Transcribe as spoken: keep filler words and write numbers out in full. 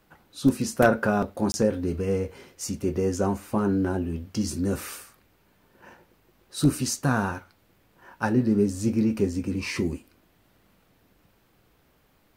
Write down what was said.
Soufistar ka concert de bɛ Cité des Enfants na le dix-neuf. Soufistar ale de bɛ zigiri kɛ zigiri show ye.